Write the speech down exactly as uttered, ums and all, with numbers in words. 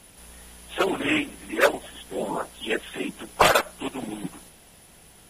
São leis e é um sistema que é feito para todo mundo.